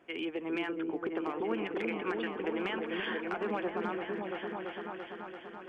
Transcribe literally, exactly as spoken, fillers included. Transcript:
eveniment cu câteva luni, pregătim acest eveniment, avem o rezonanță.